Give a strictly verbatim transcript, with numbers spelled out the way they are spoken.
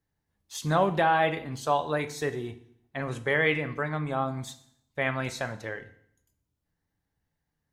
Snow died in Salt Lake City and was buried in Brigham Young's family cemetery.